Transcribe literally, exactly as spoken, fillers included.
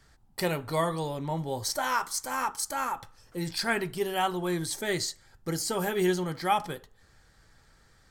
kind of gargle and mumble, stop, stop, stop. And he's trying to get it out of the way of his face, but it's so heavy he doesn't want to drop it.